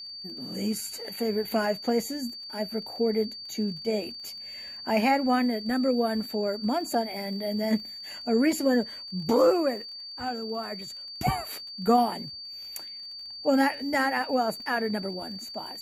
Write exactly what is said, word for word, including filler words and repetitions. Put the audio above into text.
Least favorite five places I've recorded to date. I had one at number one for months on end, and then a recent one blew it out of the water, just poof, gone. Well, not not well, out of number one spots.